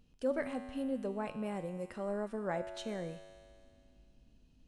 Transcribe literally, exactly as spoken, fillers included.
Gilbert had painted the white matting the color of a ripe cherry.